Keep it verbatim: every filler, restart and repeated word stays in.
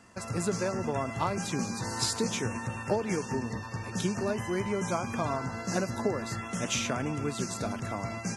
is available on iTunes, Stitcher, Audio Boom, at geek life radio dot com, and of course at shining wizards dot com.